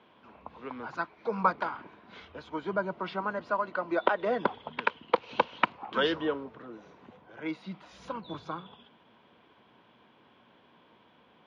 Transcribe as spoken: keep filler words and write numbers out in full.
Problème. Ça combattant. Est-ce que je vais prochainement ne pas cambier A D N? Voyez bien mon président. Réussite cent pour cent.